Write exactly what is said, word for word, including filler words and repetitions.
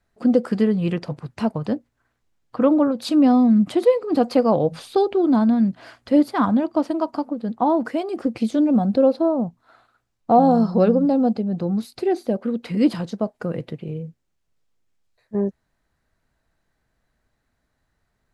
근데 그들은 일을 더 못하거든? 그런 걸로 치면 최저임금 자체가 없어도 나는 되지 않을까 생각하거든. 아, 괜히 그 기준을 만들어서, 아, 월급 음, 날만 되면 너무 스트레스야. 그리고 되게 자주 바뀌어, 애들이. 그